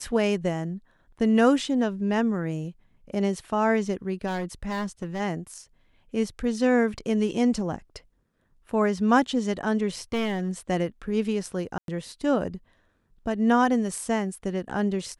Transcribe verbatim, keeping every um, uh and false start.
its way, then, the notion of memory, in as far as it regards past events, is preserved in the intellect, for as much as it understands that it previously understood, but not in the sense that it understands